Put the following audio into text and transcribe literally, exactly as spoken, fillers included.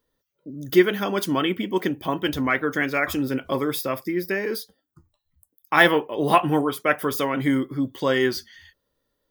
given how much money people can pump into microtransactions and other stuff these days, I have a, a lot more respect for someone who who plays